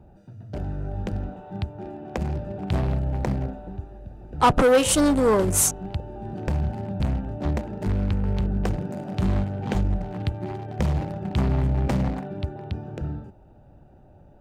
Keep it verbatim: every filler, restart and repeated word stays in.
Operational rules.